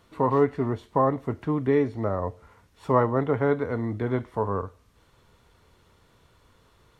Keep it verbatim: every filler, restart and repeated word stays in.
for her to respond for two days now, so I went ahead and did it for her.